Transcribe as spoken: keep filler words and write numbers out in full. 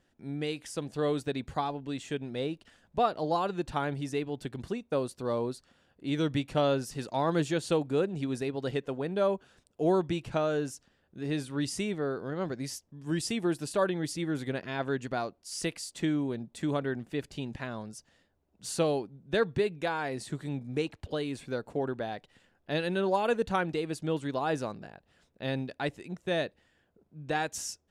make some throws that he probably shouldn't make, but a lot of the time he's able to complete those throws either because his arm is just so good and he was able to hit the window, or because his receiver, remember, these receivers, the starting receivers are going to average about six foot two and two hundred fifteen pounds. So they're big guys who can make plays for their quarterback. And, and a lot of the time, Davis Mills relies on that. And I think that that's